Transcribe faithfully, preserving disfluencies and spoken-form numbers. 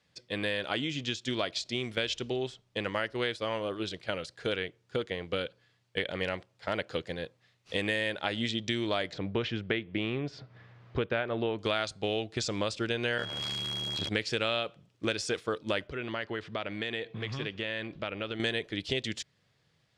And then I usually just do like steamed vegetables in the microwave. So I don't know if it really count as cooking, cooking, but it, I mean, I'm kind of cooking it. And then I usually do like some Bush's baked beans, put that in a little glass bowl, get some mustard in there, just mix it up, let it sit for like, put it in the microwave for about a minute, mm-hmm. mix it again, about another minute, because you can't do